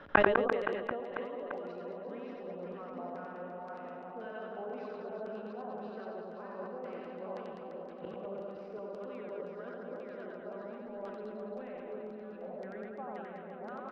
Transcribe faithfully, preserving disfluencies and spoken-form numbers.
I looked at it.